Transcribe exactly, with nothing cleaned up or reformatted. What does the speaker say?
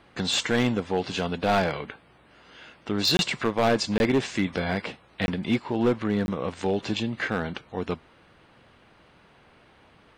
constrain the voltage on the diode. The resistor provides negative feedback and an equilibrium of voltage and current, or the